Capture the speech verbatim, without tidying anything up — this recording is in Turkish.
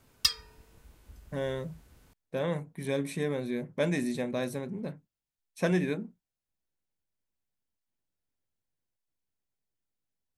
Ha, değil mi? Güzel bir şeye benziyor. Ben de izleyeceğim. Daha izlemedim de. Sen ne diyordun?